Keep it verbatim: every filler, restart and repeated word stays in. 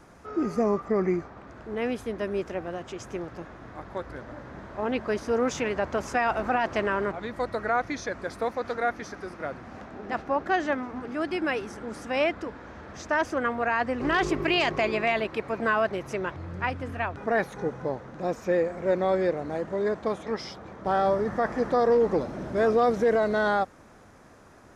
I za ovo proliju. Ne mislim da mi treba da čistimo to. A ko treba? Oni koji su rušili da to sve vrate na ono... A vi fotografišete, što fotografišete zgradu? Da pokažem ljudima u svetu šta su nam uradili. Naši prijatelji veliki pod navodnicima. Ajde zdravo. Preskupo da se renovira, najbolje je to srušiti. Pa ipak je to ruglo, bez obzira na